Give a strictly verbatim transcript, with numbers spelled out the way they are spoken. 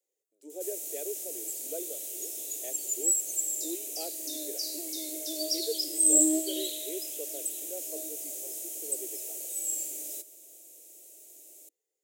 দু হাজার তেরো সালের জুলাই মাসে এক লোক ওই আর্ট লিখে রাখে। এটা দিয়ে কম্পিউটারে হেড তথা ঘৃণা শব্দটি সংক্ষিপ্তভাবে লেখা।